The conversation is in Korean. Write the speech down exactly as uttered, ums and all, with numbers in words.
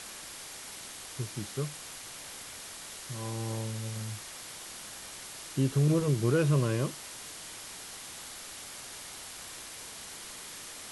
볼 수 있어? 어, 이 동물은 물에 사나요?